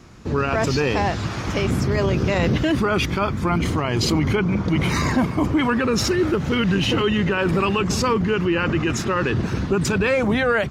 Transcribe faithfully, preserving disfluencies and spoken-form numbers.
we're at Fresh today. Cut tastes really good. Fresh cut French fries. So we couldn't, we, we were going to save the food to show you guys, but it looks so good we had to get started. But today we are at